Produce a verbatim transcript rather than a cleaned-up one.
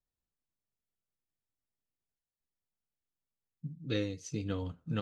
Eh, sí, no, no,